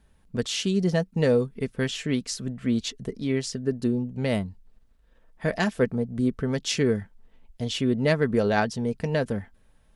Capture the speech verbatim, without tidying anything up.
but she did not know if her shrieks would reach the ears of the doomed men. Her effort might be premature, and she would never be allowed to make another.